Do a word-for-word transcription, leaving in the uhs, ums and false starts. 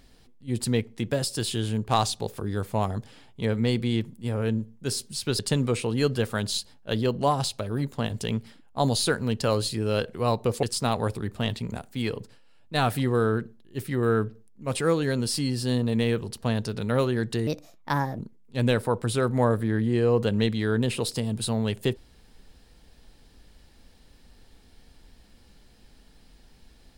you to make the best decision possible for your farm. You know, maybe, you know, in this specific ten bushel yield difference, a yield loss by replanting almost certainly tells you that, well, before it's not worth replanting that field. Now, if you were, if you were much earlier in the season and able to plant at an earlier date, um, and therefore preserve more of your yield, and maybe your initial stand was only fifty